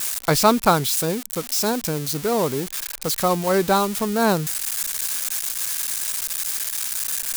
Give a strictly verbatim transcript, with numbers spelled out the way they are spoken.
I sometimes think that Santa invisibility has come way down from men.